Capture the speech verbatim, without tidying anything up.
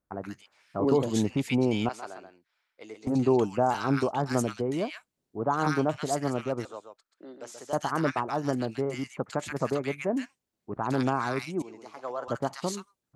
على دي، لو تقصد إن في اتنين مثلًا الاتنين دول ده عنده أزمة مادية وده عنده نفس الأزمة المادية بالضبط، بس ده اتعامل مع الأزمة المادية دي بشكل طبيعي جدًا واتعامل معاها عادي وإن دي حاجة واردة تحصل،